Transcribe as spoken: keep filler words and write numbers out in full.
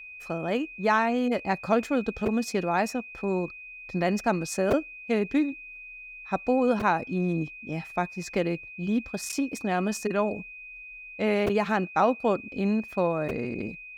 Frederik. Jeg er Cultural Diplomacy Advisor på den danske ambassade her i byen. Har boet her i, ja faktisk er det lige præcis nærmest et år. Jeg har en baggrund inden for